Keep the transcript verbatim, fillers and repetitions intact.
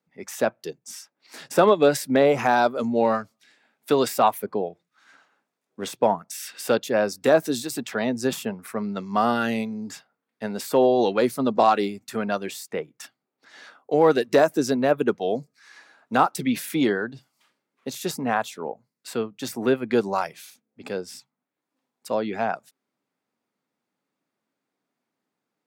acceptance. Some of us may have a more philosophical response, such as death is just a transition from the mind and the soul away from the body to another state. Or that death is inevitable, not to be feared, it's just natural. So just live a good life because it's all you have.